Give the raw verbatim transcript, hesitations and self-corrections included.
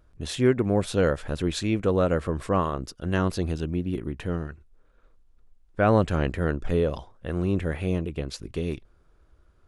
Monsieur de Morcerf has received a letter from Franz announcing his immediate return. Valentine turned pale and leaned her hand against the gate.